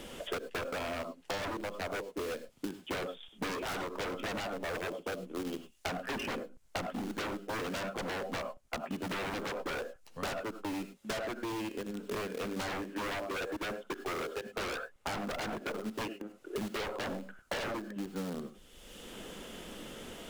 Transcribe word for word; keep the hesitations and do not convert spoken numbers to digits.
C'è stata almost about the is just the agriculture and animal husbandry and fishing, and people don't go in and come out now, and people don't look up there. Right. That would be that would be in in, in my view of the evidence before us incorrect, and and it doesn't take into account all the reasons